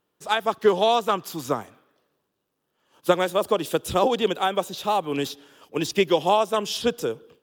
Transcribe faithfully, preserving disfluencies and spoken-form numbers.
ist einfach gehorsam zu sein. Sagen, weißt du was, Gott, ich vertraue dir mit allem, was ich habe und ich, und ich gehe gehorsam Schritte